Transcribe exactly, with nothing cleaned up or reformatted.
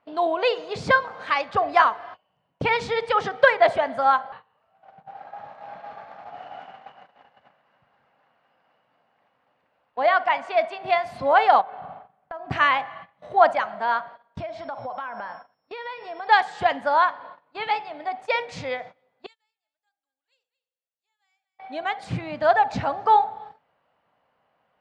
努力一生还重要。天师就是对的选择。我要感谢今天所有登台获奖的天师的伙伴们，因为你们的选择，因为你们的坚持，因为你们取得的成功，